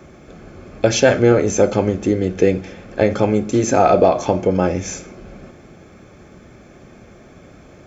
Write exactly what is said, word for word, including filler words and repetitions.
a shared meal is a committee meeting and committees are about compromise